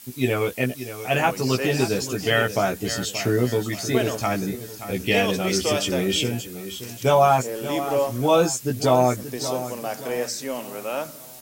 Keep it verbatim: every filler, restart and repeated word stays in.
you know, and you know, I'd have to look into this to verify that this is true, but we've seen this time and again in other situations. They'll ask, was the dog